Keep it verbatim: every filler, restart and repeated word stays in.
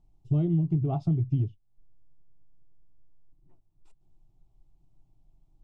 اوفلاين ممكن تبقى احسن بكتير.